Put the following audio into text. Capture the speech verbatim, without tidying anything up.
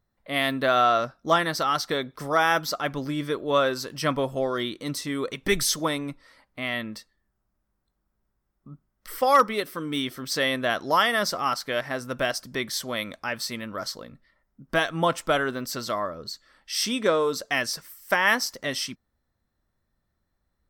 And uh, Lioness Asuka grabs, I believe it was Jumbo Hori, into a big swing, and far be it from me from saying that Lioness Asuka has the best big swing I've seen in wrestling. Be- much better than Cesaro's. She goes as fast as she